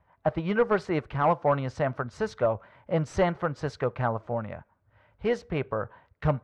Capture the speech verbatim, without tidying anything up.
at the University of California, San Francisco in San Francisco, California. His paper